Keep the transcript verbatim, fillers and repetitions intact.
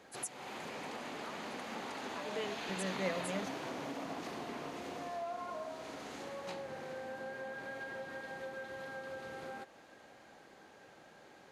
对对对对，我们也是。